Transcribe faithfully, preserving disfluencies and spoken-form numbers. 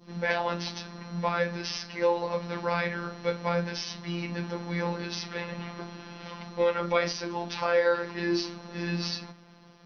balanced by the skill of the rider, but by the speed that the wheel is spinning. When a bicycle tire is is